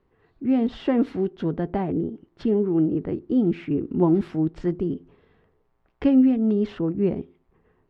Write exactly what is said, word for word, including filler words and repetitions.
愿顺服主的带领，进入你的应许蒙福之地，更愿你所愿